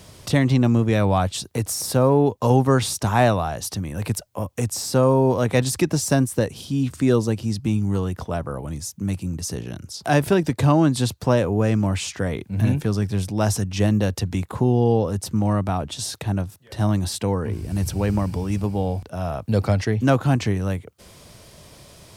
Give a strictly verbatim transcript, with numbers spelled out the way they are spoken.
Tarantino movie I watched, it's so over stylized to me. Like it's it's so like I just get the sense that he feels like he's being really clever when he's making decisions. I feel like the Coens just play it way more straight, mm-hmm. and it feels like there's less agenda to be cool. It's more about just kind of telling a story, and it's way more believable. Uh, No Country. No Country, like.